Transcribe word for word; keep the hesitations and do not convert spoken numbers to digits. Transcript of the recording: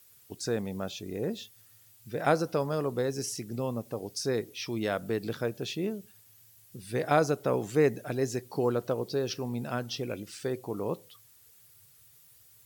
רוצה ממה שיש, ואז אתה אומר לו באיזה סגנון אתה רוצה שהוא יאבד לך את השיר, ואז אתה עובד על איזה קול אתה רוצה, יש לו מנעד של אלפי קולות,